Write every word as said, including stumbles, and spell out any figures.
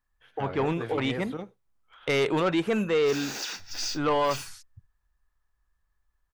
como A que ver, un define origen, eso. eh, un origen de los